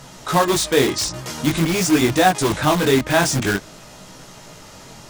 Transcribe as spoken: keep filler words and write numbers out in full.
Cargo space. You can easily adapt to accommodate passenger.